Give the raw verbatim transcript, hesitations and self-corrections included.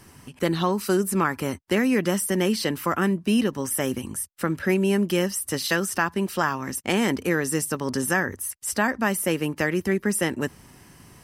Then Whole Foods Market. They're your destination for unbeatable savings. From premium gifts to show-stopping flowers and irresistible desserts. Start by saving thirty-three percent with